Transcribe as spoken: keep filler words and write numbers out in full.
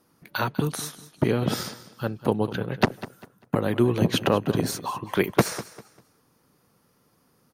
Apples, pears, and pomegranate, but I do like strawberries or grapes.